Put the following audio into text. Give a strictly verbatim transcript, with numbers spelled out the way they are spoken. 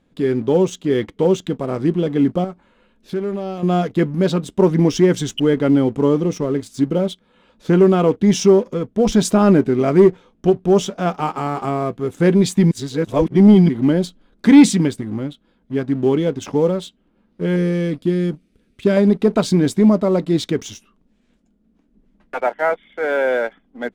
και εντός και εκτός και παραδίπλα κλπ. Θέλω να, να, και μέσα από τις προδημοσιεύσεις που έκανε ο πρόεδρος, ο Αλέξης Τσίπρας, θέλω να ρωτήσω ε, πώς αισθάνεται, δηλαδή πώς α, α, α, φέρνει στιγμές, κρίσιμες στιγμές για την πορεία της χώρας ε, και ποια είναι και τα συναισθήματα αλλά και οι σκέψεις του. Καταρχάς, ε, με